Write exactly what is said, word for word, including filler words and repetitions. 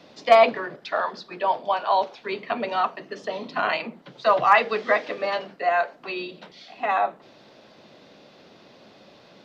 staggered terms. We don't want all three coming off at the same time. So I would recommend that we have